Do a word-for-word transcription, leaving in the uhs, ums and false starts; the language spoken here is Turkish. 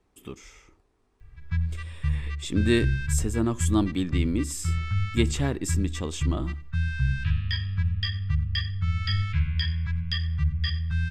Şimdi Sezen Aksu'dan bildiğimiz Geçer isimli çalışma